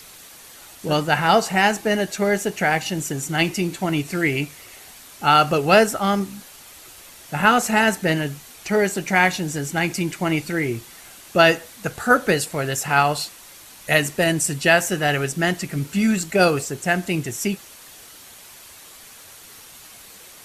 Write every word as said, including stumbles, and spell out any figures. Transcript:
Well, the house has been a tourist attraction since nineteen twenty-three, uh, but was on. The house has been a tourist attraction since nineteen twenty-three, but the purpose for this house has been suggested that it was meant to confuse ghosts attempting to seek